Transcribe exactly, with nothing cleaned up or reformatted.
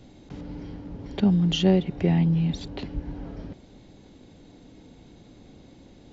том и джерри пианист